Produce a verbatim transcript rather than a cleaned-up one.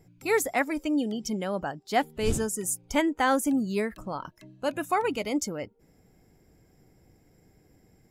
Here's everything you need to know about Jeff Bezos' ten thousand year clock. But before we get into it,